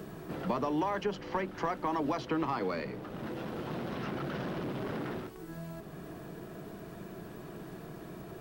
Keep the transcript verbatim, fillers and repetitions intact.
by the largest freight truck on a western highway.